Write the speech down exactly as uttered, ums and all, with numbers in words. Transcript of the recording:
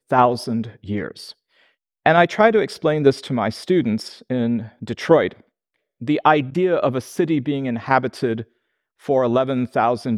thousand years. And I try to explain this to my students in Detroit. The idea of a city being inhabited for eleven thousand